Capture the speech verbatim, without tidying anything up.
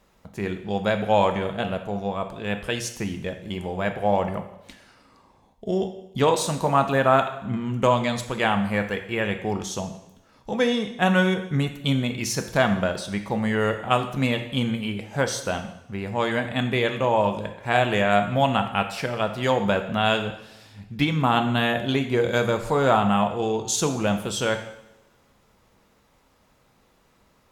till vår webbradio eller på våra repristider i vår webbradio. Och jag som kommer att leda dagens program heter Erik Olsson. Och vi är nu mitt inne i september, så vi kommer ju allt mer in i hösten. Vi har ju en del dagar härliga månader att köra till jobbet när dimman ligger över sjöarna och solen försöker